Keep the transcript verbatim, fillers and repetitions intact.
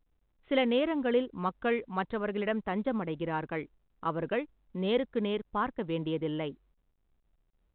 சில நேரங்களில் மக்கள் மற்றவர்களிடம் தஞ்சமடைகிறார்கள், அவர்கள் நேருக்கு நேர் பார்க்க வேண்டியதில்லை.